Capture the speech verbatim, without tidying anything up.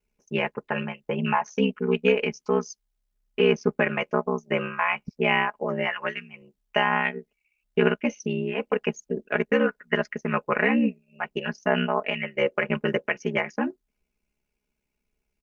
Ya, totalmente. Y más si incluye estos eh, supermétodos de magia o de algo elemental. Yo creo que sí, ¿eh? Porque es- ahorita de de los que se me ocurren, me imagino estando en el de, por ejemplo, el de Percy Jackson.